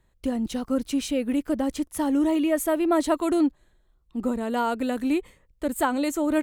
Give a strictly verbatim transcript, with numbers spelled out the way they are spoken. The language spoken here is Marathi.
त्यांच्या घरची शेगडी कदाचित चालू राहिली असावी माझ्याकडून. घराला आग लागली तर चांगलेच ओरडतील.